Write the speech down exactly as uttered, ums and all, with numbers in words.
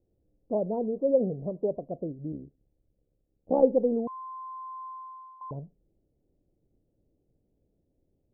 ก่อนหน้านี้ก็ยังเห็นทำตัวปกติดีใครจะไปรู้นั้น